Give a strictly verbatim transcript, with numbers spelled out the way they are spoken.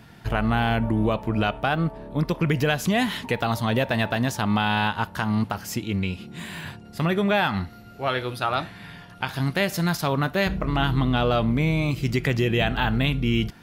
Rana dua puluh delapan. Untuk lebih jelasnya, kita langsung aja tanya-tanya sama Akang taksi ini. Assalamualaikum, Kang. Waalaikumsalam. Akang teh cenah sauna teh pernah mengalami hiji kejadian aneh di